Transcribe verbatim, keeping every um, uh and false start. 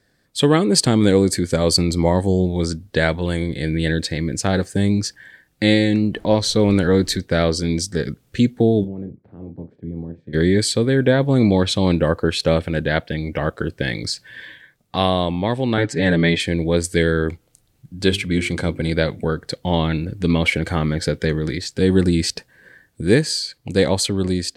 So around this time in the early two thousands, Marvel was dabbling in the entertainment side of things. And also in the early two thousands, the people wanted comic books to be more serious. So they were dabbling more so in darker stuff and adapting darker things. Um, Marvel Knights Animation was their distribution company that worked on the motion comics that they released. They released this. They also released